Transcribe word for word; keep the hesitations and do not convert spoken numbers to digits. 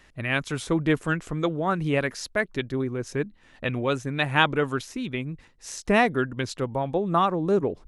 an answer so different from the one he had expected to elicit and was in the habit of receiving staggered Mister Bumble not a little.